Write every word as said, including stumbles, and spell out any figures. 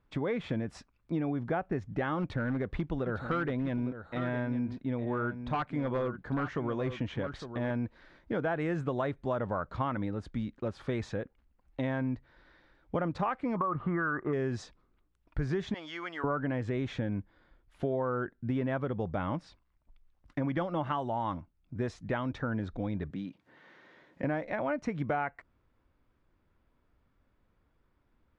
situation. It's, you know, we've got this downturn. We've got people that are hurting, and, are hurting and, and, you know, and, we're talking you know, about we're commercial talking relationships. About commercial and, you know, that is the lifeblood of our economy. Let's be, let's face it. And what I'm talking about here is positioning you and your organization for the inevitable bounce. And we don't know how long this downturn is going to be. And I, I want to take you back